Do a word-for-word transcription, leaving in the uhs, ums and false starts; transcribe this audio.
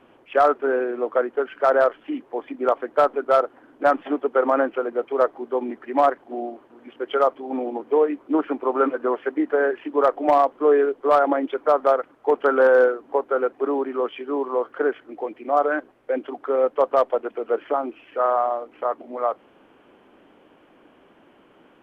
și alte localități care ar fi posibil afectate, dar ne-am ținut în permanență legătura cu domnii primari, cu dispeceratul unu unu doi. Nu sunt probleme deosebite. Sigur, acum ploie, ploaia mai încetat, dar cotele, cotele pârâurilor și râurilor cresc în continuare, pentru că toată apa de pe versanți s-a, s-a acumulat.